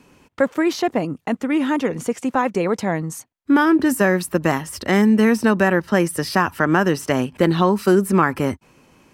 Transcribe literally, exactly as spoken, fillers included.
for free shipping and three sixty-five day returns. Mom deserves the best, and there's no better place to shop for Mother's Day than Whole Foods Market.